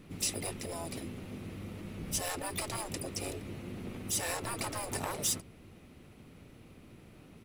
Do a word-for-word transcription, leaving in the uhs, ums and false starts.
Spaghetti laken. Så här brukar det inte gå till. Så här brukar det inte alls